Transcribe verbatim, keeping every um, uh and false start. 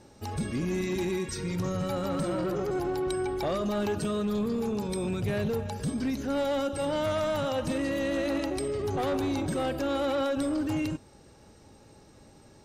দিয়েছি মা আমার জনম গেল বৃথা কাজে, আমি কাটানো দিন